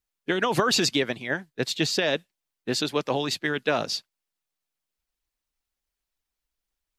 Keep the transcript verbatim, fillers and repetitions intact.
There are no verses given here. That's just said, this is what the Holy Spirit does.